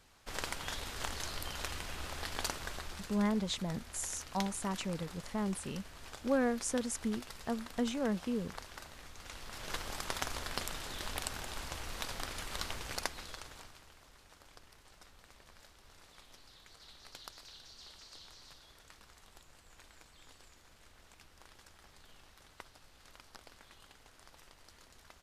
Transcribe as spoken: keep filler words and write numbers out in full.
Blandishments, all saturated with fancy, were, so to speak, of azure hue.